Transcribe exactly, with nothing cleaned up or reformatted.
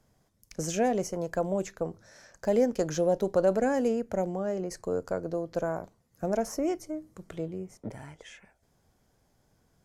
Сжались они комочком, коленки к животу подобрали и промаялись кое-как до утра. А на рассвете поплелись дальше.